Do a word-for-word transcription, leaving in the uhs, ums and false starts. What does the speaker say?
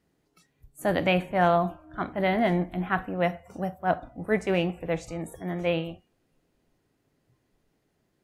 so that they feel confident and, and happy with, with what we're doing for their students, and then they